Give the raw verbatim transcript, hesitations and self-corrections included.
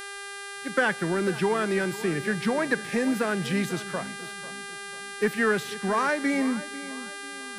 Get back to, we're in the joy on the unseen. If your joy depends on Jesus Christ, if you're ascribing